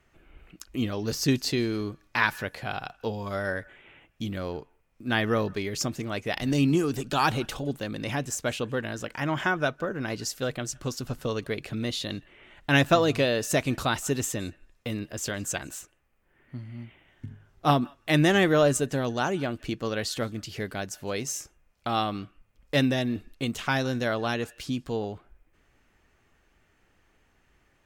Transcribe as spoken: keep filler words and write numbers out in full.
you know, Lesotho, Africa, or, you know, Nairobi or something like that. And they knew that God had told them, and they had this special burden. I was like, I don't have that burden. I just feel like I'm supposed to fulfill the Great Commission. And I felt mm-hmm. like a second class citizen in a certain sense. Mm-hmm. Um, and then I realized that there are a lot of young people that are struggling to hear God's voice. Um, and then in Thailand, there are a lot of people